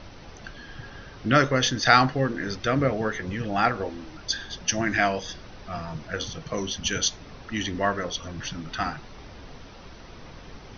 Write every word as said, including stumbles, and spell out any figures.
Another question is, how important is dumbbell work in unilateral movements, joint health, um, as opposed to just using barbells one hundred percent of the time?